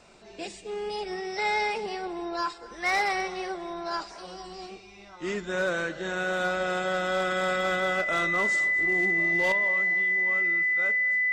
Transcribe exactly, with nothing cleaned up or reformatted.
بسم الله الرحمن الرحيم إذا جاء نصر الله والفتح